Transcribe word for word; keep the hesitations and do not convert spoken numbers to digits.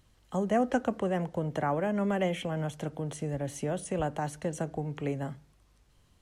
El deute que podem contraure no mereix la nostra consideració si la tasca és acomplida.